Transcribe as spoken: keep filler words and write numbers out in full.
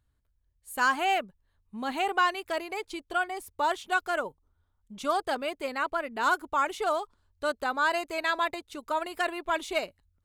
સાહેબ, મહેરબાની કરીને ચિત્રોને સ્પર્શ ન કરો! જો તમે તેના પર ડાઘ પાડશો, તો તમારે તેના માટે ચૂકવણી કરવી પડશે.